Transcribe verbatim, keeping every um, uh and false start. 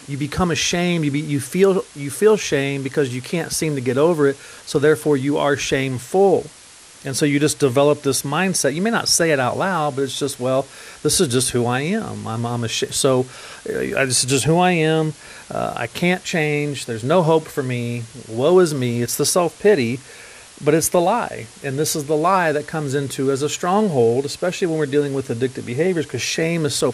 you become ashamed. You be, you feel you feel shame because you can't seem to get over it. So therefore, you are shameful, and so you just develop this mindset. You may not say it out loud, but it's just, well, this is just who I am. I'm I'm ashamed. So uh, this is just who I am. Uh, I can't change. There's no hope for me. Woe is me. It's the self-pity, but it's the lie. And this is the lie that comes into as a stronghold, especially when we're dealing with addictive behaviors, because shame is so